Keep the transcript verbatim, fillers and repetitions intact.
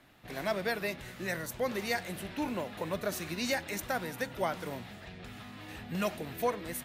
La nave verde le respondería en su turno con otra seguidilla, esta vez de cuatro. No conformes,